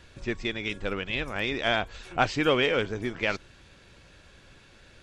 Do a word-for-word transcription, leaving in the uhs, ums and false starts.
tiene que intervenir ahí, así lo veo, es decir, que al